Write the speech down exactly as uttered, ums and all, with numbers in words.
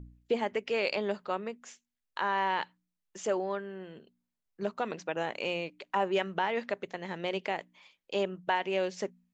Fíjate que en los cómics, ah, según los cómics, ¿verdad? Eh, habían varios Capitanes América en varios sectores